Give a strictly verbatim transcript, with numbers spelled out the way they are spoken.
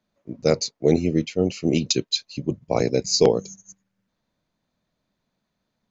that when he returned from Egypt he would buy that sword.